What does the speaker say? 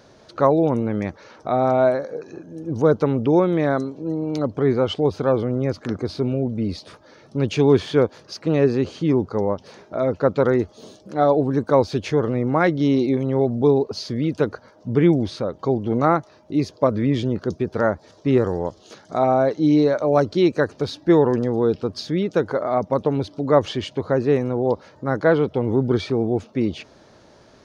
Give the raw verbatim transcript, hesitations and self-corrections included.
с колоннами. А в этом доме произошло сразу несколько самоубийств. Началось все с князя Хилкова, который увлекался черной магией, и у него был свиток Брюса, колдуна и сподвижника Петра Первого. И лакей как-то спер у него этот свиток, а потом, испугавшись, что хозяин его накажет, он выбросил его в печь.